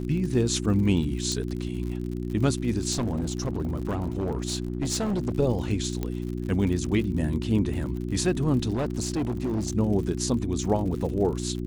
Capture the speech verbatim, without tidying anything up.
"Be this from me," said the king. "It must be that someone is troubling my brown horse." He sounded the bell hastily, and when his waiting man came to him, he said to him to let the stable gillies know that something was wrong with the horse.